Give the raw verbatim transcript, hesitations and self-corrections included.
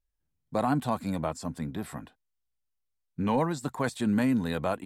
But I'm talking about something different. Nor is the question mainly about